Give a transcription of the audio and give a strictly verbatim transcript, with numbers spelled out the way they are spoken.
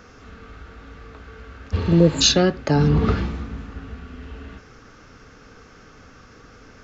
левша танк.